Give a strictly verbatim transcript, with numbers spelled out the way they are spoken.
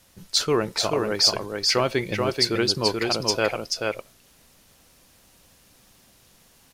Touring car, touring racing, car racing, driving in driving the Turismo, Turismo Carretera. Carretera.